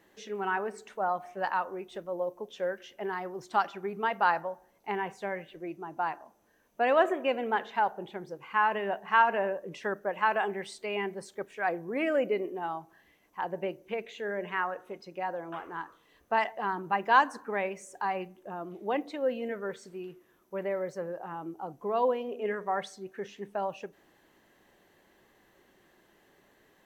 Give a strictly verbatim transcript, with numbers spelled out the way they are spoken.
When I was twelve for the outreach of a local church, and I was taught to read my Bible, and I started to read my Bible. But I wasn't given much help in terms of how to how to interpret, how to understand the scripture. I really didn't know how the big picture and how it fit together and whatnot. But um, by God's grace, I um, went to a university where there was a, um, a growing InterVarsity Christian Fellowship.